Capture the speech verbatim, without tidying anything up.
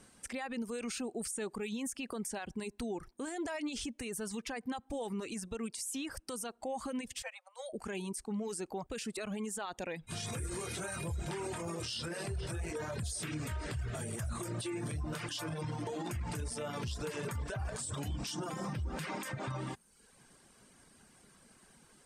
Скрябін вирушив у всеукраїнський концертний тур. Легендарні хіти зазвучать наповно і зберуть всіх, хто закоханий в чарівну українську музику, пишуть організатори. Можливо, треба було жити, як всі, а я хотів інакше бути завжди так скучно.